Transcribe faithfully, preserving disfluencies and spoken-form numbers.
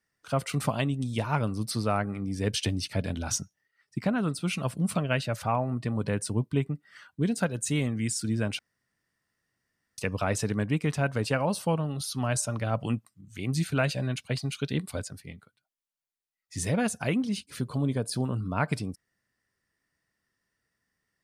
Kraft schon vor einigen Jahren sozusagen in die Selbstständigkeit entlassen. Sie kann also inzwischen auf umfangreiche Erfahrungen mit dem Modell zurückblicken und wird uns halt erzählen, wie es zu dieser Entscheidung der Bereich seitdem entwickelt hat, welche Herausforderungen es zu meistern gab und wem sie vielleicht einen entsprechenden Schritt ebenfalls empfehlen könnte. Sie selber ist eigentlich für Kommunikation und Marketing